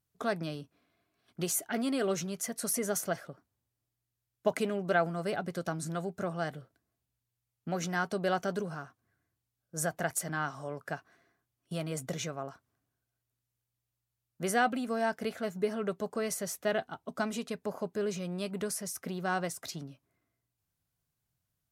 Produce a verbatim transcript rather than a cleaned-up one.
Kladněji. Když z Aniny ložnice co si zaslechl. Pokynul Brownovi, aby to tam znovu prohlédl. Možná to byla ta druhá. Zatracená holka. Jen je zdržovala. Vyzáblý voják rychle vběhl do pokoje sester a okamžitě pochopil, že někdo se skrývá ve skříni.